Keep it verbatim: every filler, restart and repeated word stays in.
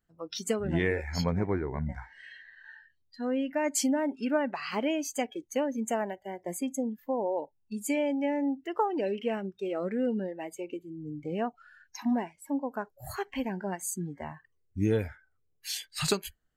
뭐 기적을 예, 한번 해보려고 합니다. 저희가 지난 일월 말에 시작했죠. 진짜가 나타났다 시즌 사. 이제는 뜨거운 열기와 함께 여름을 맞이하게 됐는데요. 정말 선거가 코앞에 단 것 같습니다. 예, 사전